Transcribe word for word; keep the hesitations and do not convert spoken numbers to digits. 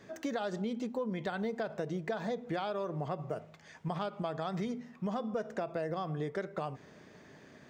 की राजनीति को मिटाने का तरीका है प्यार और मोहब्बत। महात्मा गांधी मोहब्बत का पैगाम लेकर काम